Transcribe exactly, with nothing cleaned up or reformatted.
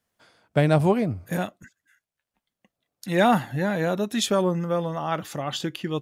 bijna voorin. Ja. Ja, ja, ja, dat is wel een, wel een aardig vraagstukje wat